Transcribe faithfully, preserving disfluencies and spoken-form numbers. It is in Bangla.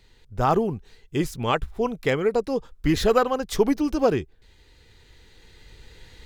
দারুণ! এই স্মার্টফোন ক্যামেরাটা তো পেশাদার মানের ছবি তুলতে পারে।